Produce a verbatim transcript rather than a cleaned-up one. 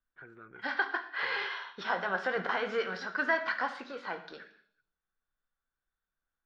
感じなんです。いや、でもそれ大事。もう食材高すぎ、最近。